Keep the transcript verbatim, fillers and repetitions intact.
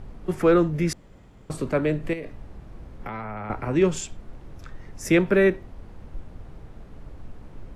fueron dispuestos totalmente a, a Dios. Siempre